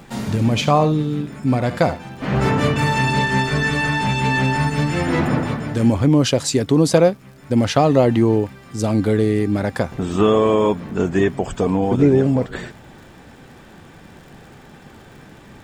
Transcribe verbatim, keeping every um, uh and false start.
د مشال مرکه د مهمو شخصیتونو سره د مشال رادیو ځانګړې مرکه. زه د دې پښتنو د عمر